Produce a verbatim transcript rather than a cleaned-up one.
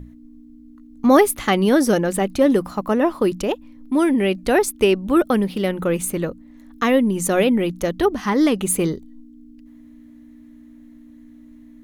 মই স্থানীয় জনজাতীয় লোকসকলৰ সৈতে মোৰ নৃত্যৰ ষ্টেপবোৰ অনুশীলন কৰিছিলোঁ আৰু নিজৰে নৃত্যটো ভাল লাগিছিল।